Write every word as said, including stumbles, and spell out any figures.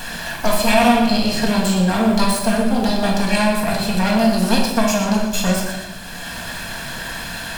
Ofiarom i ich rodzinom dostępu do materiałów archiwalnych wytworzonych przez